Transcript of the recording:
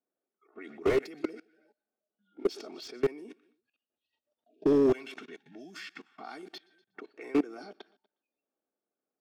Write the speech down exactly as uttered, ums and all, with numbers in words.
Regrettably, Mister Museveni, who went to the bush to fight to end that,